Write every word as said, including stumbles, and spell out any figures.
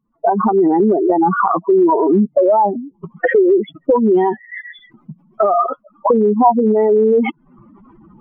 จะทำอย่างนั้นเหมือนกันนะคะคุณหมอแต่ว่าคือพวกเนี้ยเอ่อคุณพ่อคุณแม่